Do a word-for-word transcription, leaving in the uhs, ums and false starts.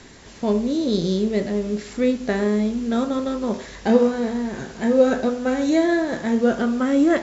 for me when I'm free time no no no no I will I will admire I will admire